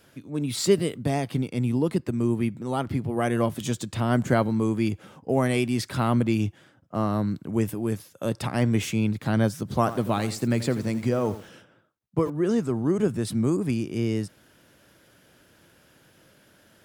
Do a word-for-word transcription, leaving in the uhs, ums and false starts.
When you sit it back and, and you look at the movie, a lot of people write it off as just a time travel movie or an eighties comedy um, with with a time machine kind of as the plot device that makes everything go. But really the root of this movie is